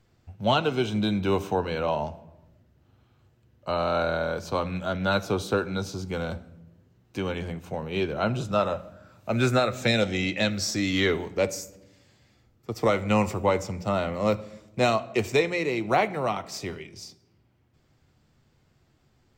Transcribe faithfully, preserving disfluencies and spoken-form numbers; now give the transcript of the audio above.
WandaVision didn't do it for me at all. Uh, so I'm I'm not so certain this is gonna do anything for me either. I'm just not a I'm just not a fan of the M C U. That's that's what I've known for quite some time. Now, if they made a Ragnarok series